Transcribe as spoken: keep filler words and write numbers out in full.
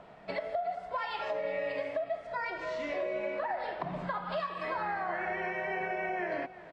It is so disquiet. It is so discouraged. Carly, please stop. Answer.